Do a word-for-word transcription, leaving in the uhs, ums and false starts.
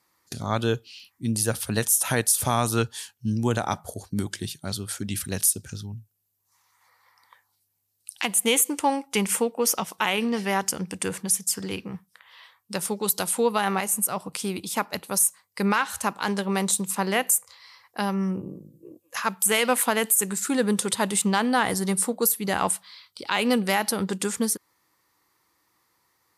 gerade in dieser Verletztheitsphase nur der Abbruch möglich, also für die verletzte Person. Als nächsten Punkt den Fokus auf eigene Werte und Bedürfnisse zu legen. Der Fokus davor war ja meistens auch, okay, ich habe etwas gemacht, habe andere Menschen verletzt, ähm, habe selber verletzte Gefühle, bin total durcheinander, also den Fokus wieder auf die eigenen Werte und Bedürfnisse